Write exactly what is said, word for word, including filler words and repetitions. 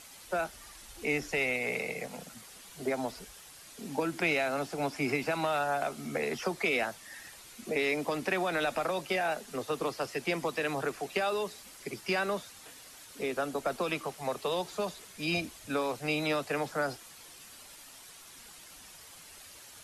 es, eh, digamos, golpea, no sé cómo se dice, se llama, eh, choquea. Eh, encontré, bueno, en la parroquia, nosotros hace tiempo tenemos refugiados cristianos, eh, tanto católicos como ortodoxos, y los niños tenemos unas